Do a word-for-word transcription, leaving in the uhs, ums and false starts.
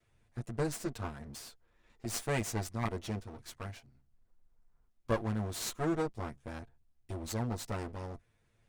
At the best of times, his face has not a gentle expression. But when it was screwed up like that, it was almost diabolical.